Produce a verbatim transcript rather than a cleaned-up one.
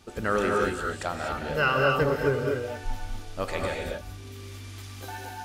With an early version, kind of. No, that's never clear. Okay, good.